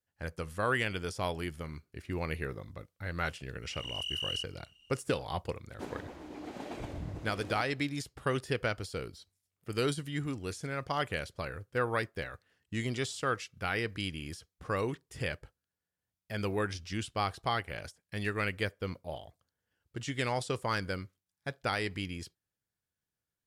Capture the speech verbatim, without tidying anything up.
And at the very end of this, I'll leave them if you want to hear them. But I imagine you're going to shut it off before I say that. But still, I'll put them there for you. Now, the diabetes pro tip episodes. For those of you who listen in a podcast player, they're right there. You can just search diabetes pro tip and the words Juicebox podcast, and you're going to get them all. But you can also find them at diabetes.